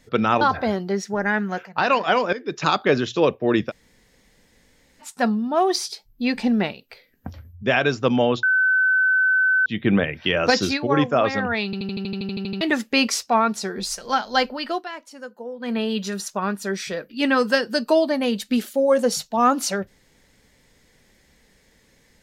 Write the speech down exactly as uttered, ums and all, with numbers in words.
but not top end is what I'm looking at. I don't, I don't, I think the top guys are still at forty thousand. It's the most you can make. That is the most you can make. Yes. But you forty, are wearing kind of big sponsors. Like we go back to the golden age of sponsorship, you know, the, the golden age before the sponsor.